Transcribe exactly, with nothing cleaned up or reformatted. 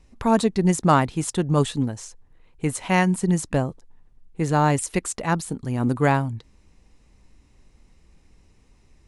Project in his mind, he stood motionless, his hands in his belt, his eyes fixed absently on the ground.